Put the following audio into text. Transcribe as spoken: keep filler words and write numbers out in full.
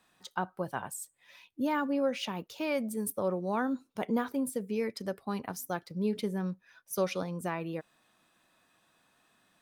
up with us. Yeah, we were shy kids and slow to warm, but nothing severe to the point of selective mutism, social anxiety, or